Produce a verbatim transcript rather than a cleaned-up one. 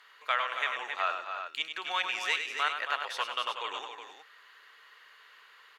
কাৰণহে মোৰ ভাল, কিন্তু মই নিজে ইমান এটা পছন্দ নকৰোঁ।